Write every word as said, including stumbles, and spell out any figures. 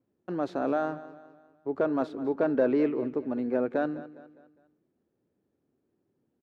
masalah bukan mas, bukan dalil untuk meninggalkan